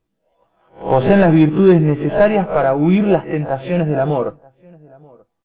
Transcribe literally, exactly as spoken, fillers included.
Poseen las virtudes necesarias para huir las tentaciones del amor.